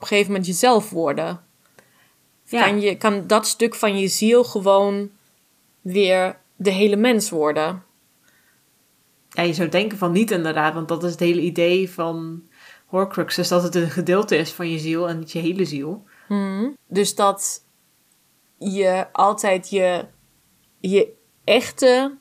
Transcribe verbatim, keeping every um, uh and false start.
een gegeven moment jezelf worden. Ja. Kan, je, kan dat stuk van je ziel gewoon weer de hele mens worden? Ja, je zou denken van niet inderdaad. Want dat is het hele idee van Horcruxes. Dat het een gedeelte is van je ziel en niet je hele ziel. Hmm. Dus dat je altijd je, je echte